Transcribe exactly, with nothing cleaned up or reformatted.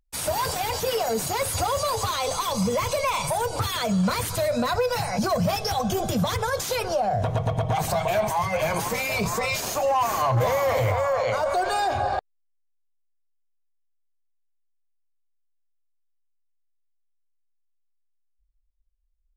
Phone and here, Cisco Mobile of Leganes, owned by Master Mariner Eugenio Gintivano Junior Sa M R M C, si Suave. Ato na!